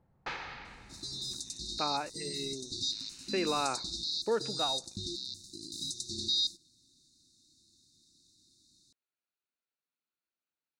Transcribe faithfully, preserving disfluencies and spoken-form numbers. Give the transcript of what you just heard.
Tá, é, sei lá, Portugal.